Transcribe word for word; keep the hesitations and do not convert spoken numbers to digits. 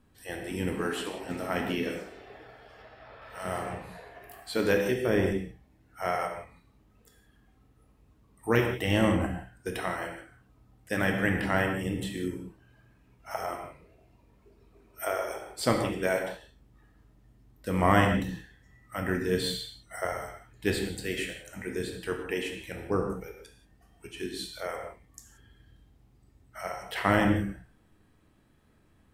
and the universal and the idea. Um, so that if I uh, write down the time, then I bring time into um, uh, something that the mind under this uh, dispensation, under this interpretation can work with, which is uh, uh, time